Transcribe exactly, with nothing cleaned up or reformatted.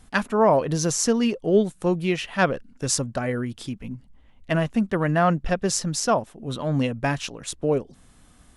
After all, it is a silly, old fogyish habit, this of diary-keeping, and I think the renowned Pepys himself was only a bachelor spoiled.